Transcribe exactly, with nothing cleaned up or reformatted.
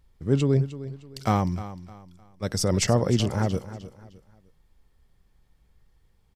individually. Um, like I said, I'm a travel agent. I have a